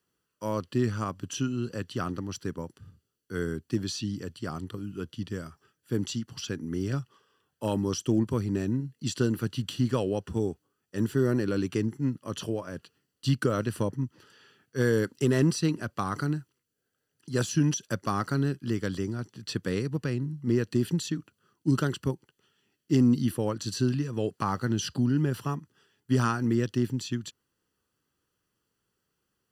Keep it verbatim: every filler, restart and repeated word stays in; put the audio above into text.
og det har betydet, at de andre må steppe op. Øh, det vil sige, at de andre yder de der fem til ti procent mere, og må stole på hinanden, i stedet for at de kigger over på anføreren eller legenden, og tror, at de gør det for dem. Øh, en anden ting er bakkerne. Jeg synes, at bakkerne ligger længere tilbage på banen, mere defensivt udgangspunkt, end i forhold til tidligere, hvor bakkerne skulle med frem. Vi har en mere defensivt